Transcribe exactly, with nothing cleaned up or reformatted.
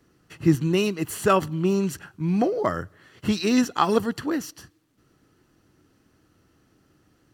His name itself means more. He is Oliver Twist.